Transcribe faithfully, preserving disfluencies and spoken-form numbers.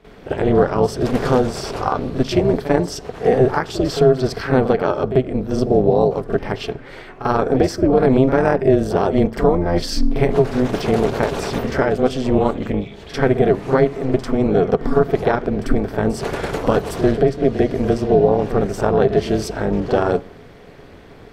anywhere else is because um, the chain link fence it actually serves as kind of like a, a big invisible wall of protection. Uh, and basically what I mean by that is uh, the throwing knives can't go through the chain link fence. You can try as much as you want, you can try to get it right in between the, the perfect gap in between the fence, but there's basically a big invisible wall in front of the satellite dishes, and uh,